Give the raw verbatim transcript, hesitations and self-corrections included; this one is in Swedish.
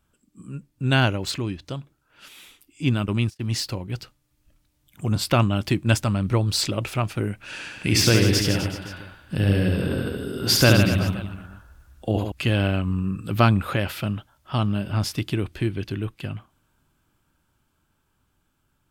nära att slå ut den innan de inser misstaget. Och den stannar typ nästan med en bromsladd framför israeliska eh, ställningarna. Och eh, vagnchefen, han, han sticker upp huvudet ur luckan.